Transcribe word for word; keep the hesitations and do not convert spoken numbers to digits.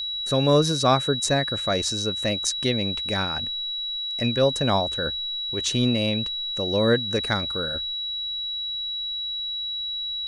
So Moses offered sacrifices of thanksgiving to God, and built an altar, which he named the Lord the Conqueror.